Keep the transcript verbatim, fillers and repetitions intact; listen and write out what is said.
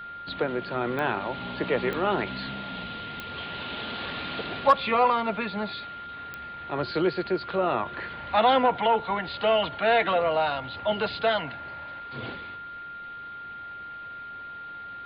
Spend the time now to get it right. What's your line of business? I'm a solicitor's clerk. And I'm a bloke who installs burglar alarms. Understand?